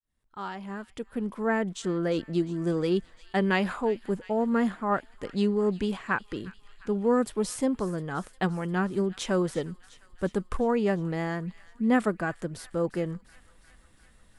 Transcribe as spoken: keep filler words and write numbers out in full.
I have to congratulate you, Lily, and I hope with all my heart that you will be happy. The words were simple enough and were not ill-chosen, but the poor young man never got them spoken.